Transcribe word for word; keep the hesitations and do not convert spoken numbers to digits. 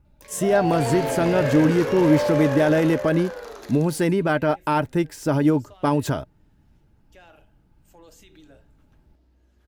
सिया मस्जिदसँग जोडिएको विश्वविद्यालयले पनि मोहसेनीबाट आर्थिक सहयोग पाउँछ।